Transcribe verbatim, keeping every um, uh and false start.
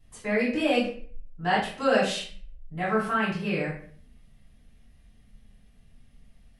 It's very big. Much bush. Never find here.